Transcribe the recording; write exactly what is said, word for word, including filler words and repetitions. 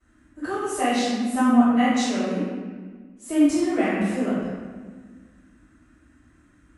The conversation somewhat naturally centered around Philip.